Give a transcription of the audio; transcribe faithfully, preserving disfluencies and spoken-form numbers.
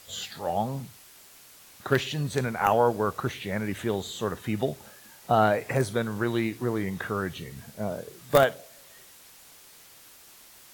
strong Christians in an hour where Christianity feels sort of feeble uh, has been really, really encouraging. Uh, but